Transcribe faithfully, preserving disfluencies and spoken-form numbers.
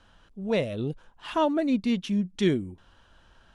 Well, how many did you do?